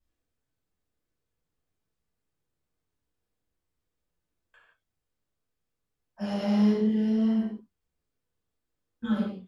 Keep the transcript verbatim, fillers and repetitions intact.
へえ。はい。